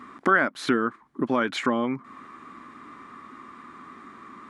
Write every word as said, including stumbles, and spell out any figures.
"Perhaps, sir," replied Strong.